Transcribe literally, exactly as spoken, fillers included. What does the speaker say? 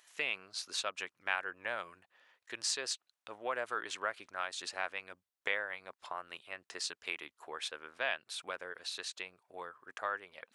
Things, the subject matter known, consist of whatever is recognized as having a bearing upon the anticipated course of events, whether assisting or retarding it.